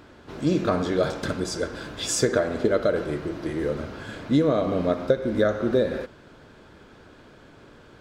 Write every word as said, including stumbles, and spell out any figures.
いい感じがあったんですが、世界に開かれていくっていうような、今はもう全く逆で。